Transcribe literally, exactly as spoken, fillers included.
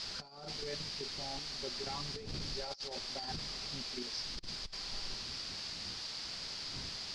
car when to form the groundbreaking jazz rock band Nucleus.